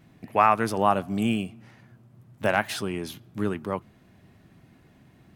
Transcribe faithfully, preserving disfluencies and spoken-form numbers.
Like, wow, there's a lot of me that actually is really broken.